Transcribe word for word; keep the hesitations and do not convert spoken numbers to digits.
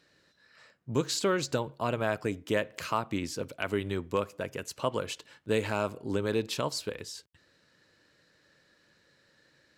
Bookstores don't automatically get copies of every new book that gets published. They have limited shelf space.